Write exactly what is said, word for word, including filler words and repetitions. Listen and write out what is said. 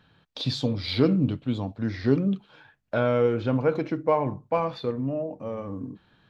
qui sont jeunes, de plus en plus jeunes. Euh, j'aimerais que tu parles pas seulement, euh,